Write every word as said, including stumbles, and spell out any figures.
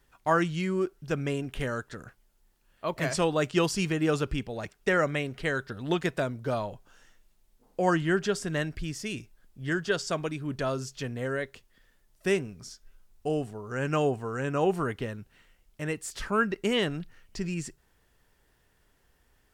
are you the main character? Okay. And so, like, you'll see videos of people like, they're a main character. Look at them go. Or you're just an N P C. You're just somebody who does generic things over and over and over again. And it's turned in to these